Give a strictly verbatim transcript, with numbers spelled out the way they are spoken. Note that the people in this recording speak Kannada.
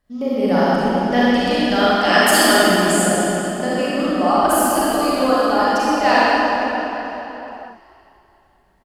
ನಿನ್ನೆ ರಾತ್ರಿ ನನ್ ಟಿಕೆಟ್‌ನ ಕ್ಯಾನ್ಸಲ್ ಮಾಡಿದ್ವಿ ಸರ್. ನಂಗೆ ದುಡ್ಡ್ ವಾಪಸ್ ಸಿಗತ್ತೋ ಇಲ್ವೋ ಅಂತ ಚಿಂತೆ ಆಗ್ತಿದೆ.